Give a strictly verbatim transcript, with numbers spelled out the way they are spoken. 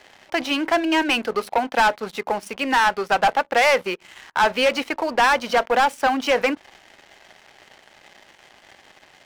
de encaminhamento dos contratos de consignados à Dataprev, havia dificuldade de apuração de eventos